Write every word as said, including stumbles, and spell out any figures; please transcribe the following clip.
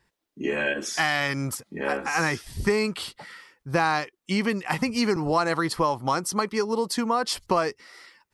Yes. And, yes. and I think that even, I think even one every twelve months might be a little too much, but